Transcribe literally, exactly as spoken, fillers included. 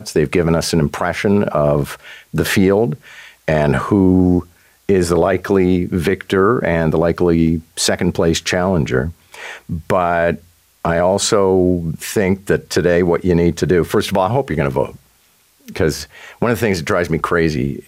They've given us an impression of the field and who is the likely victor and the likely second-place challenger. But I also think that today what you need to do, first of all, I hope you're going to vote. Because one of the things that drives me crazy